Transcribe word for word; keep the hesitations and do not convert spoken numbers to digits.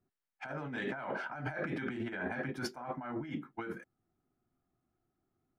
Hello, Nick. Oh, I'm happy to be here and happy to start my week with